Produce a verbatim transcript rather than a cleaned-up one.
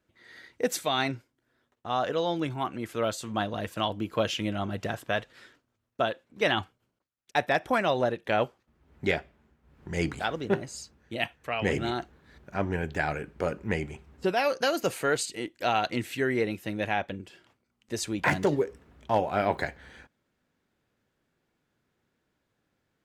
It's fine. Uh, it'll only haunt me for the rest of my life, and I'll be questioning it on my deathbed. But, you know, at that point, I'll let it go. Yeah, maybe. That'll be nice. Yeah, probably maybe. Not. I'm going to doubt it, but maybe. So that that was the first uh, infuriating thing that happened this weekend. At the w- oh, okay.